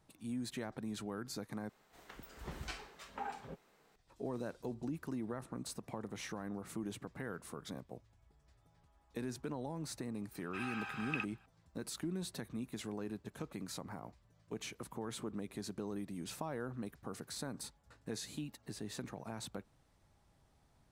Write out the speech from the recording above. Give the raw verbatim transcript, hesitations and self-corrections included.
use Japanese words that can either, or that obliquely reference the part of a shrine where food is prepared, for example. It has been a long-standing theory in the community that Sukuna's technique is related to cooking somehow, which of course would make his ability to use fire make perfect sense, as heat is a central aspect